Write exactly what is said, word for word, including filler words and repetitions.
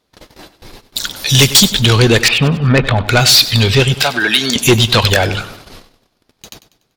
L'équipe de rédaction met en place une véritable ligne éditoriale.